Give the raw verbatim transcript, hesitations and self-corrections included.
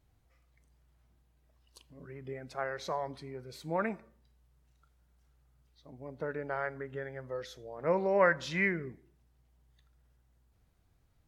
I'll read the entire psalm to you this morning. Psalm one thirty-nine, beginning in verse one. O Lord, you